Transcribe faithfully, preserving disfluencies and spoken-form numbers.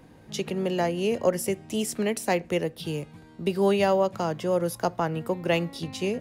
Chicken मिलाइए और इसे तीस मिनट साइड पे रखिए। भिगोया हुआ काजू और उसका पानी को ग्राइंड कीजिए